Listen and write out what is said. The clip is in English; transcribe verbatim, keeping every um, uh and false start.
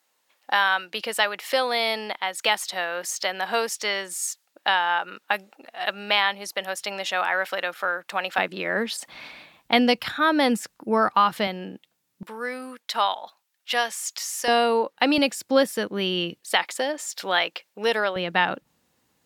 um, because I would fill in as guest host, and the host is um, a, a man who's been hosting the show, Ira Flatow, for twenty-five years. And the comments were often brutal, just so, I mean, explicitly sexist, like literally about